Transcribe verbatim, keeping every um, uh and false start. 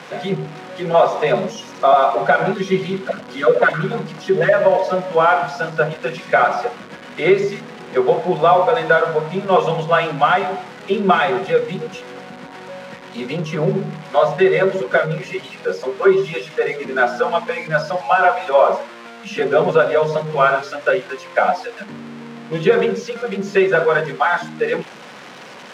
aqui que nós temos uh, o caminho de Rita, que é o caminho que te leva ao santuário de Santa Rita de Cássia. Esse, eu vou pular o calendário um pouquinho, nós vamos lá em maio. Em maio, dia vinte e vinte e um, nós teremos o caminho de Rita. São dois dias de peregrinação, uma peregrinação maravilhosa. E chegamos ali ao santuário de Santa Rita de Cássia, né? No dia vinte e cinco e vinte e seis agora de março, teremos